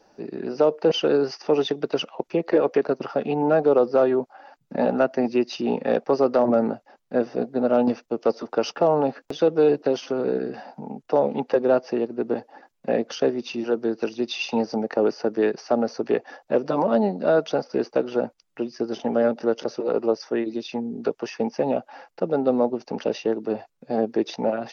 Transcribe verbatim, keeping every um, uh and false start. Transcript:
też stworzyć jakby też opiekę, opiekę trochę innego rodzaju dla tych dzieci poza domem, w, generalnie w placówkach szkolnych, żeby też tą integrację jak gdyby krzewić i żeby też dzieci się nie zamykały sobie same sobie w domu, a, nie, a często jest tak, że rodzice też nie mają tyle czasu dla swoich dzieci do poświęcenia, to będą mogły w tym czasie jakby być na